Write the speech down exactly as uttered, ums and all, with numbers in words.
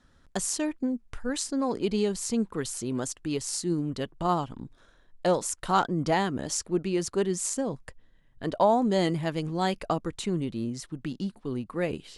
A certain personal idiosyncrasy must be assumed at bottom, else cotton damask would be as good as silk, and all men having like opportunities would be equally great.